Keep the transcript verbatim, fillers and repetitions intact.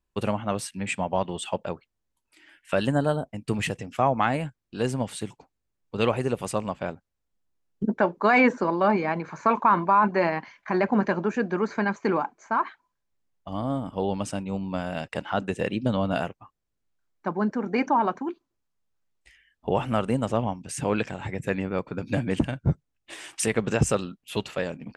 كتر ما احنا بس بنمشي مع بعض واصحاب قوي. فقال لنا لا لا، انتوا مش هتنفعوا معايا، لازم افصلكم. وده الوحيد اللي فصلنا فعلا. طب كويس والله، يعني فصلكوا عن بعض، آه، خلاكوا ما تاخدوش الدروس في نفس الوقت، صح؟ اه، هو مثلا يوم آه، كان حد تقريبا وانا اربع. طب وانتوا رضيتوا على طول؟ هو احنا رضينا طبعا، بس هقول لك على حاجه تانية بقى كنا بنعملها. بس هي كانت بتحصل صدفه يعني.